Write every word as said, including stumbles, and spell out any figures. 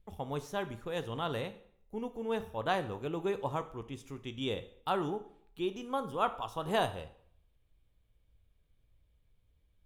সমস্যাৰ বিষয়ে জনালে কোনো কোনোৱে সদায় লগে লগেই অহাৰ প্ৰতিশ্ৰুতি দিয়ে আৰু কেইদিনমান যোৱাৰ পাছতহে আহে।